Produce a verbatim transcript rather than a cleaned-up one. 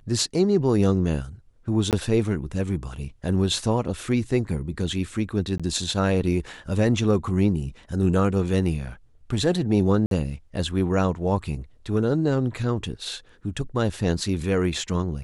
This amiable young man, who was a favorite with everybody and was thought a free thinker because he frequented the society of Angelo Carini and Leonardo Venier, presented me one day, as we were out walking, to an unknown countess who took my fancy very strongly.